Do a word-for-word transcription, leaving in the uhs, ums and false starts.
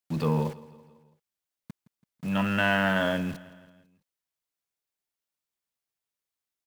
non